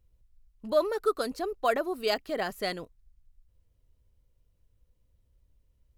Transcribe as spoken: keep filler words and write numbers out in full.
బొమ్మకు కొంచెం పొడవు వ్యాఖ్య రాశాను.